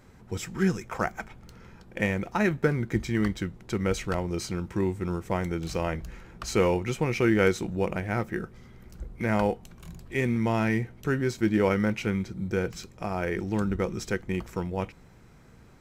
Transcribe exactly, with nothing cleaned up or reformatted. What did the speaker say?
was really crap. And I have been continuing to, to mess around with this and improve and refine the design. So just want to show you guys what I have here. Now, in my previous video I mentioned that I learned about this technique from watching